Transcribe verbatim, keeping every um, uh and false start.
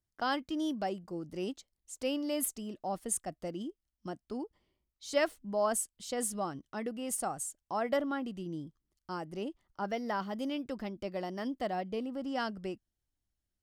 Cartini by Godrej stainless steel office ಕತ್ತರಿ ಮತ್ತು Chefboss Schezwan ಅಡುಗೆ ಸಾಸ್ ಆರ್ಡರ್ ಮಾಡಿದೀನಿ, ಆದ್ರೆ ಅವೆಲ್ಲಾ ಹದಿನೆಂಟು ಘಂಟೆಗಳ ನಂತರ ಡೆಲಿವರಿ ಆಗ್ಬೇಕ್.